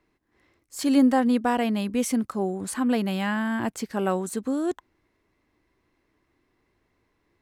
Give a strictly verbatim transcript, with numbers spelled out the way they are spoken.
सिलिन्डारनि बारायनाय बेसेनखौ सामलायनाया आथिखालाव जोबोद